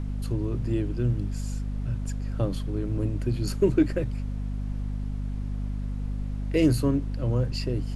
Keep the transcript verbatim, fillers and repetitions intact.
Solo diyebilir miyiz? Artık Han Solo'ya manitacı Solo kanka. En son ama şey